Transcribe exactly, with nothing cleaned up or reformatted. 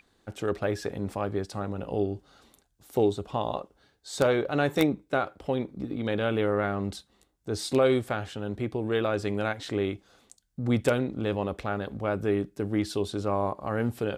to replace it in five years' time when it all falls apart. So, and I think that point that you made earlier around the slow fashion and people realizing that actually we don't live on a planet where the, the resources are, are infinite